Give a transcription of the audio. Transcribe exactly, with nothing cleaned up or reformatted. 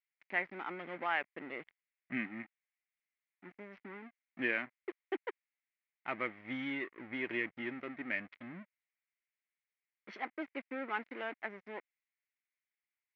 Gleich ein anderer Vibe, finde ich. Mhm. Weißt du, was ich meine? Ja. Aber wie, wie reagieren dann die Menschen? Ich habe das Gefühl, manche Leute, also so,